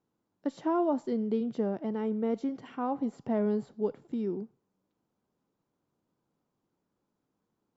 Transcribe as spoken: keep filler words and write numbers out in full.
a child was in danger and I imagined how his parents would feel